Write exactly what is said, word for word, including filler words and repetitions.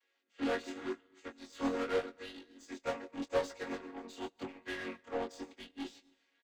Vielleicht für, für die Zuhörer, die sich damit nicht auskennen und so dumm wie ein Brot sind wie ich.